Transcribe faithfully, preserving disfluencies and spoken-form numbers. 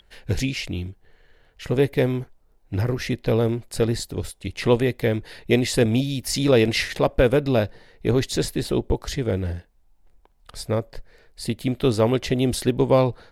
hříšným, člověkem narušitelem celistvosti, člověkem, jenž se míjí cíle, jenž šlape vedle, jehož cesty jsou pokřivené. Snad si tímto zamlčením sliboval